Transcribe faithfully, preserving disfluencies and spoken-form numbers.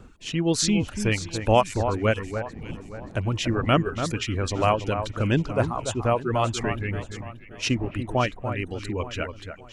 She will see things bought for her wedding, and when she remembers that she has allowed them to come into the house without remonstrating, she will be quite unable to object.